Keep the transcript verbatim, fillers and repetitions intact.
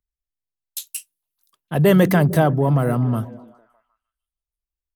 Ada Emeka nke abụọ mara mma.